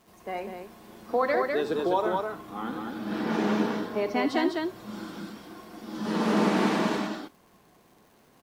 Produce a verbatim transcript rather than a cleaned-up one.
Stay. Stay. Quarter. Quarter. There's a There's quarter. A quarter. All right. Pay attention. Pay attention.